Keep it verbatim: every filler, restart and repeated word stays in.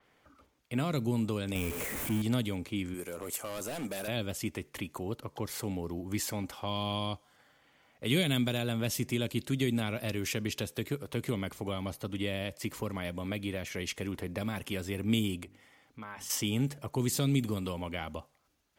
Én arra gondolnék, így nagyon kívülről, hogyha az ember elveszít egy trikót, akkor szomorú, viszont ha egy olyan ember ellen veszítél, aki tudja, hogy nála erősebb, és te ezt tök, tök jól megfogalmaztad, ugye cikk formájában megírásra is került, hogy de már ki azért még más szint, akkor viszont mit gondol magába?